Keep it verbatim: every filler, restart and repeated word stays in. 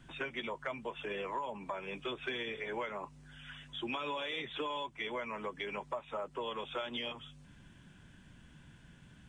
hacer que los campos se rompan. Entonces, eh, bueno, sumado a eso, que bueno, lo que nos pasa todos los años,